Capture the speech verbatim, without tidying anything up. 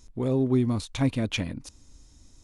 Well, we must take our chance.